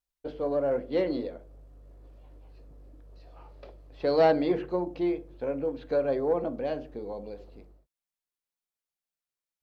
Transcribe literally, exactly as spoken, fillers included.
рождения села Мишковки Стародубского района Брянской области.